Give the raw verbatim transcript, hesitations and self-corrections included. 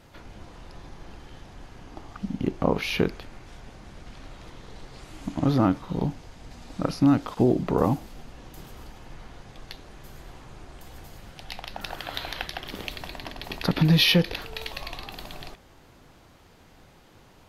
Yeah, oh shit. That's not cool. That's not cool, bro. What's up in this shit?